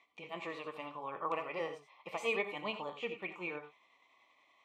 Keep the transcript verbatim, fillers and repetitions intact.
The Adventures of Rip Van Winkle, or, or whatever it is, if I say Rip Van Winkle, it should be pretty clear